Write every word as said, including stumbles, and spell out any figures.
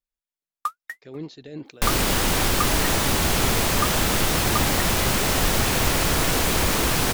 Coincidentally,